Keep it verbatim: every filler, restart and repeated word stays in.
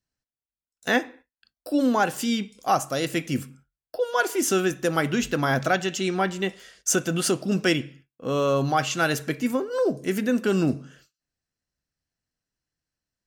E? Cum ar fi asta, efectiv? Cum ar fi să vezi, te mai duci, te mai atrage acea imagine, să te duci să cumperi uh, mașina respectivă? Nu, evident că nu.